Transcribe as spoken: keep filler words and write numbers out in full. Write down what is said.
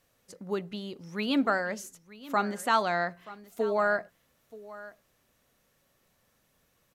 would be reimbursed from the seller for